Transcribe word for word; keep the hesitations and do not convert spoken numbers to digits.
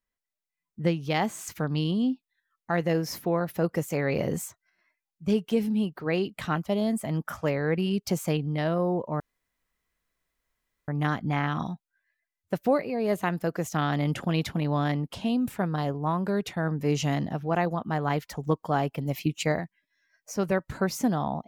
The yes for me are those four focus areas. They give me great confidence and clarity to say no or, or not now. The four areas I'm focused on in twenty twenty-one came from my longer term vision of what I want my life to look like in the future. So they're personal